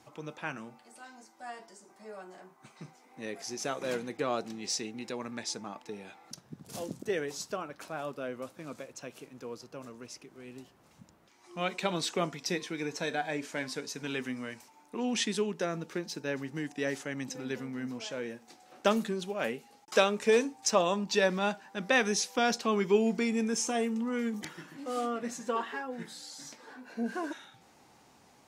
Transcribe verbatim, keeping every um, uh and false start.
up on the panel. As long as bird doesn't poo on them. Yeah, because it's out there in the garden, you see, and you don't want to mess them up, do you? Oh dear, it's starting to cloud over. I think I better take it indoors. I don't want to risk it, really. Right, come on, Scrumpy Tits. We're going to take that A-frame so it's in the living room. Oh, she's all done. The prints are there. We've moved the A-frame into the living room. We'll show you. Duncan's way. Duncan, Tom, Gemma, and Bev. This is the first time we've all been in the same room. Oh, this is our house.